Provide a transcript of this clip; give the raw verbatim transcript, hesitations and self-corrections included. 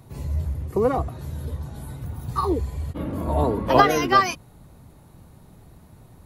Pull it out. Oh! Oh! I got oh, it, I got go. it!